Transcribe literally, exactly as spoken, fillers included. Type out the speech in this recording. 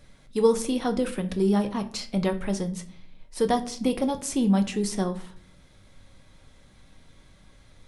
You will see how differently I act in their presence, so that they cannot see my true self.